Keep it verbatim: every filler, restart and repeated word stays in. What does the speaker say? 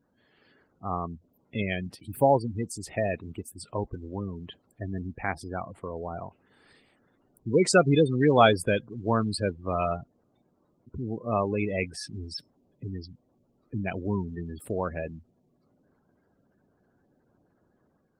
Um, and he falls and hits his head and gets this open wound, and then he passes out for a while. He wakes up. He doesn't realize that worms have uh, uh, laid eggs in his in his in that wound in his forehead.